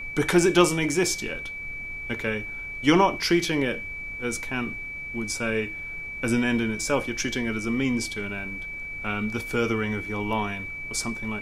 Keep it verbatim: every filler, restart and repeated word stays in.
because it doesn't exist yet. Okay, you're not treating it, as Kant would say, as an end in itself. You're treating it as a means to an end, um, the furthering of your line, or something like